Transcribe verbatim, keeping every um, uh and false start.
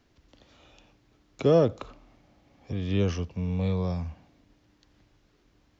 как режут мыло